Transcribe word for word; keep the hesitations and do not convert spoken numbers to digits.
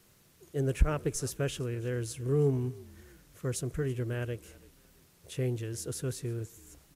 in the tropics especially, there's room for some pretty dramatic changes associated with